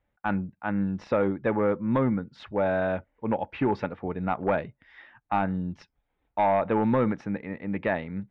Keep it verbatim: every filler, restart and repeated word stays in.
and and so there were moments where, or not a pure centre forward in that way, and uh, there were moments in the in, in the game